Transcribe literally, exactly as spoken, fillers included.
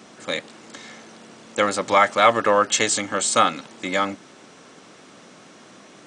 There was a black Labrador chasing her son. The young